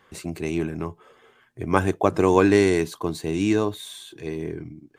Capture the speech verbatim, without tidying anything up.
es increíble, ¿no? Eh, más de cuatro goles concedidos, eh,